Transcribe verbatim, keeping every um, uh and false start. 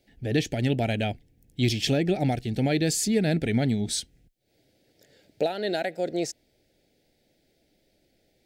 Vede Španěl Barreda. Jiří Šlégl a Martin Tomajdes, C N N Prima News. Plány na rekordní